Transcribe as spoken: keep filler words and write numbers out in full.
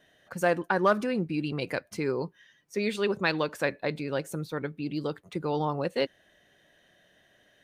because I I love doing beauty makeup too. So usually with my looks, I, I do like some sort of beauty look to go along with it.